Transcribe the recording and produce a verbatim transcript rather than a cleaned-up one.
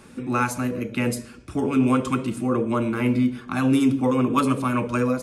last night against Portland, one twenty-four to one ninety. I leaned Portland. It wasn't a final play last